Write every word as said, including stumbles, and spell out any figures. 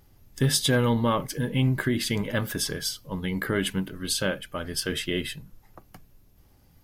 This journal marked an increasing emphasis on the encouragement of research by the association.